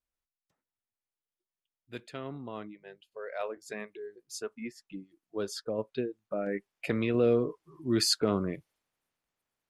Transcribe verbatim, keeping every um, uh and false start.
The tomb monument for Alexander Savitsky was sculpted by Camillo Rusconi.